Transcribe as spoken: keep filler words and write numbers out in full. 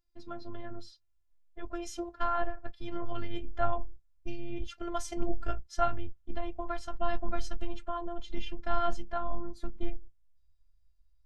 mais ou menos. Eu conheci um cara aqui no rolê e tal. E, tipo, numa sinuca, sabe? E daí conversa vai, conversa bem, tipo, ah, não, te deixo em casa e tal, não sei o quê.